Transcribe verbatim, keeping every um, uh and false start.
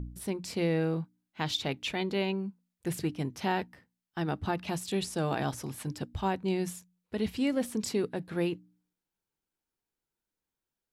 listening to hashtag trending, This Week in Tech. I'm a podcaster, so I also listen to Pod News. But if you listen to a great